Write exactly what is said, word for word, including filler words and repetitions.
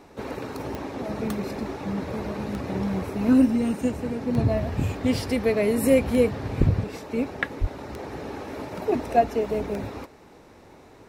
और ये ऐसे ऐसे करके लगाया लिपस्टिक पे गाइस, देखिए लिपस्टिक खुद का चेहरे पे।